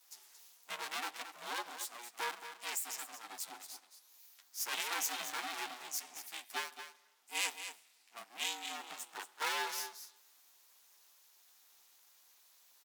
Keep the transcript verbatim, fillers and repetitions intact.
de manera que podamos evitar estas aglomeraciones. Salir hacia la calle significa ir, los niños, los papás,